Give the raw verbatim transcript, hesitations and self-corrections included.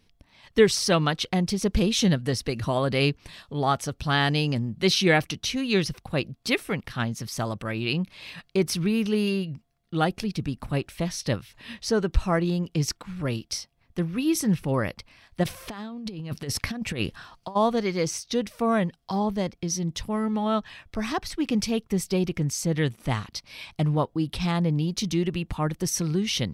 There's so much anticipation of this big holiday, lots of planning, and this year, after two years of quite different kinds of celebrating, it's really likely to be quite festive. So the partying is great. The reason for it, the founding of this country, all that it has stood for and all that is in turmoil, perhaps we can take this day to consider that and what we can and need to do to be part of the solution